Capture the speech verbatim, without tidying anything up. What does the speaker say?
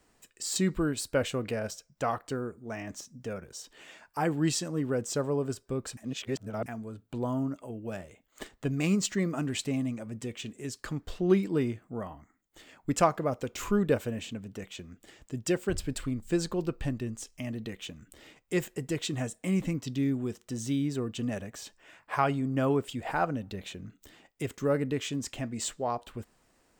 super special guest, Doctor Lance Dotis. I recently read several of his books and was blown away. The mainstream understanding of addiction is completely wrong. We talk about the true definition of addiction, the difference between physical dependence and addiction, if addiction has anything to do with disease or genetics, how you know if you have an addiction, if drug addictions can be swapped with